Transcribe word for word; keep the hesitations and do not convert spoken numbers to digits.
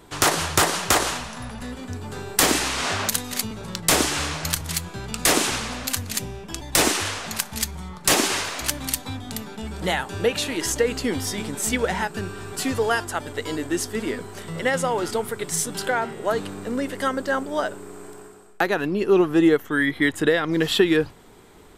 Now, make sure you stay tuned so you can see what happened to the laptop at the end of this video. And as always, don't forget to subscribe, like, and leave a comment down below. I got a neat little video for you here today. I'm going to show you